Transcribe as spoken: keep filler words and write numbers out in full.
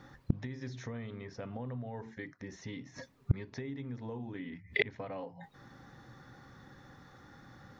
This strain is a monomorphic disease, mutating slowly, if at all.